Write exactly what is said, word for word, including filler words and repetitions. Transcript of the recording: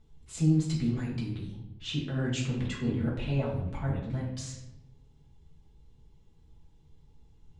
"Seems to be my duty," she urged from between her pale and parted lips.